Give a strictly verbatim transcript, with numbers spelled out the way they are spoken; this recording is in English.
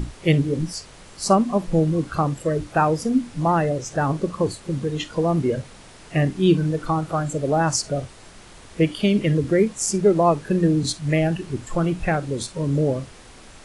Indians, some of whom would come for a thousand miles down the coast from British Columbia, and even the confines of Alaska. They came in the great cedar log canoes manned with twenty paddlers or more.